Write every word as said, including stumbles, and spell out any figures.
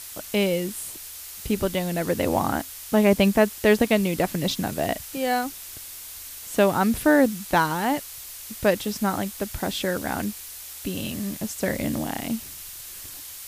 is people doing whatever they want. Like, I think that there's, like, a new definition of it. Yeah. So I'm for that, but just not, like, the pressure around being a certain way.